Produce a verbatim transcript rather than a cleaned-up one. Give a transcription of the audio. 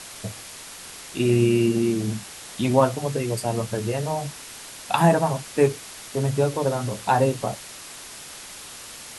Y igual, como te digo, o sea, los rellenos. Ah, hermano, te, que me estoy acordando, arepa.